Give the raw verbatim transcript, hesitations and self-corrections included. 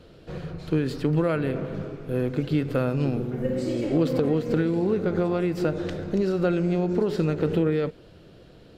То есть убрали э, какие-то ну, острые, острые углы, как говорится. Они задали мне вопросы, на которые я